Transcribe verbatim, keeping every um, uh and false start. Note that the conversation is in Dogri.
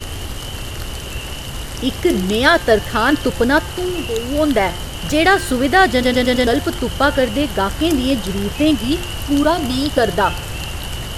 इक नेहा तरखान तुप्पना धूं देऊ होंदा ऐ जेह्ड़ा सुविधाजनक विकल्प तुप्पा करदे गाह्कें दियें जरूरतें गी पूरा नेईं करदा।